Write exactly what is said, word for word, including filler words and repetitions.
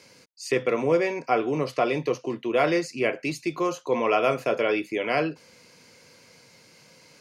Se promueven algunos talentos culturales y artísticos como la danza tradicional